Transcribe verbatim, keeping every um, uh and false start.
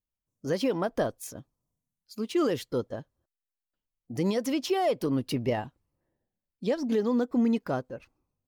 Зачем мотаться? Случилось что-то?» «Да не отвечает он у тебя!» Я взглянул на коммуникатор.